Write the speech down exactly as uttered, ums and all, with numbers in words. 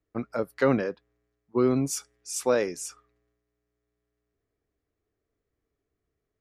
of gonad, wounds, slays.